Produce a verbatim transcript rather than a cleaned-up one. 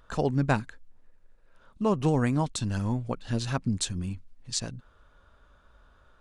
called me back. "Lord Loring ought to know what has happened to me," he said.